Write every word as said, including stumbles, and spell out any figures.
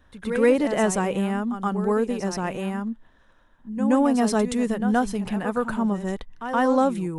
degraded as I am, unworthy as I am, knowing as I do that nothing can ever come of it, I love you